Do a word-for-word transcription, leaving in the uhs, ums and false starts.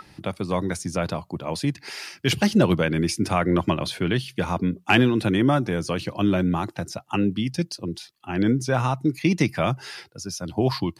und dafür sorgen, dass die Seite auch gut aussieht. Wir sprechen darüber in den nächsten Tagen nochmal ausführlich. Wir haben einen Unternehmer, der solche Online-Marktplätze anbietet und einen sehr harten Kritiker. Das ist ein Hochschulprofessor